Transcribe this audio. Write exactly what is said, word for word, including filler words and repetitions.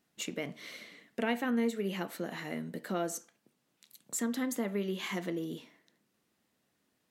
bin. But I found those really helpful at home because sometimes they're really heavily